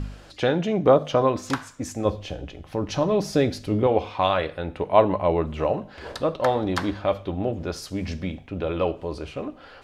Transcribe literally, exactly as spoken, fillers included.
Changing, but channel six is not changing. For channel six to go high and to arm our drone, not only we have to move the switch B to the low position,